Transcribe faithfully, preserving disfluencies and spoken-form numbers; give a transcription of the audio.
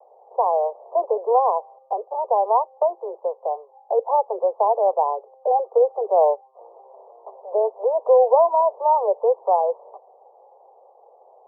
tires, tinted glass, an anti-lock braking system, a passenger side airbag, and cruise control. This vehicle won't last long at this price.